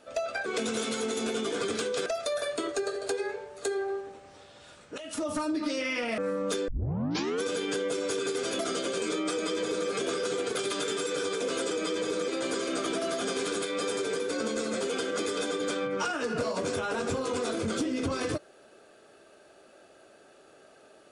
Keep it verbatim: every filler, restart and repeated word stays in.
Let's go, family!